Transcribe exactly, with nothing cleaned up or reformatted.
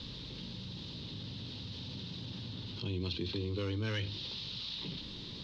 Oh, you must be feeling very merry.